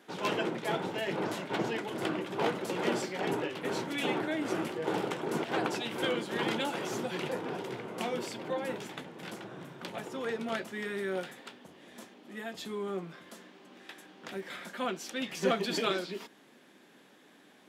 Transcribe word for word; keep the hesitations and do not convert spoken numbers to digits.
That's why I left the gaps there, because you can see what's you can focus on getting ahead then. It's really crazy. Yeah. It actually feels really nice. Like, I was surprised. I thought it might be a uh, the actual um I, I can't speak, so I'm just like